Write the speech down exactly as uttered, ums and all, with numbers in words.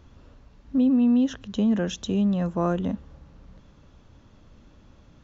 мимимишки день рождения вали